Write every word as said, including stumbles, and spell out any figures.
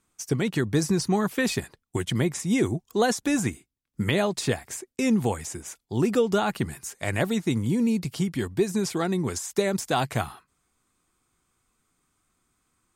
to make your business more efficient, which makes you less busy. Mail checks, invoices, legal documents, and everything you need to keep your business running with Stamps dot com.